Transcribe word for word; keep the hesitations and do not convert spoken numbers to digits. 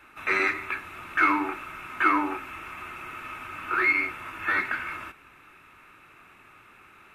eight, two, two, three, six.